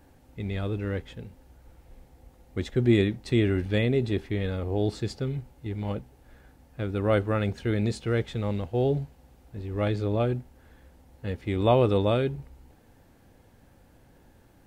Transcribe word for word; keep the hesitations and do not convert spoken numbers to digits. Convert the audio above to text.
in the other direction, which could be a, to your advantage if you're in a haul system. You might have the rope running through in this direction on the haul as you raise the load, and if you lower the load,